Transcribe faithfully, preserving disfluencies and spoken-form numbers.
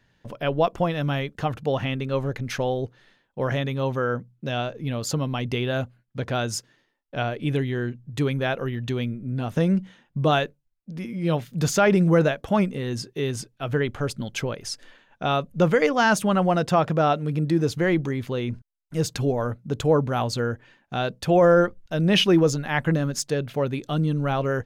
At what point am I comfortable handing over control or handing over, uh, you know, some of my data? Because uh, either you're doing that or you're doing nothing. But, you know, deciding where that point is is a very personal choice. Uh, the very last one I want to talk about, and we can do this very briefly, is Tor, the Tor browser. Uh, Tor initially was an acronym. It stood for the Onion Router.